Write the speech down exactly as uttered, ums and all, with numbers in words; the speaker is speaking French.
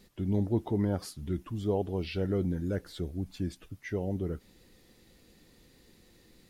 De nombreux commerces de tous ordres jalonnent l'axe routier structurant de la commune.